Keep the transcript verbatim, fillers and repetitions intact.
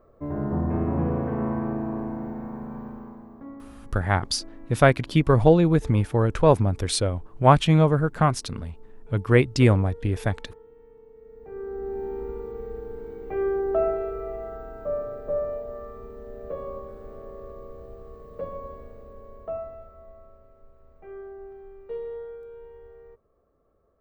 Perhaps, if I could keep her wholly with me for a twelvemonth or so, watching over her constantly, a great deal might be effected.